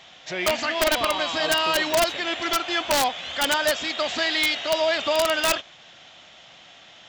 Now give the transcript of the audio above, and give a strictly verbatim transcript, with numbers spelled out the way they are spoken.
Sí. Dos sectores para Mesera, igual que en el primer tiempo. Canales y Toselli, todo esto ahora en el arco.